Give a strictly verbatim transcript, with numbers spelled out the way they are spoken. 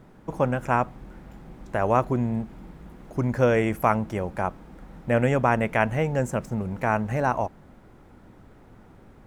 ทุกคนนะครับแต่ว่าคุณคุณเคยฟังเกี่ยวกับแนวนโยบายในการให้เงินสนับสนุนการให้ลาออก